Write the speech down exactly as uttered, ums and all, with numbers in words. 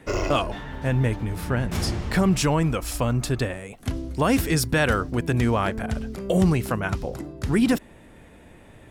Oh, and make new friends. Come join the fun today. Life is better with the new iPad, only from Apple. Read a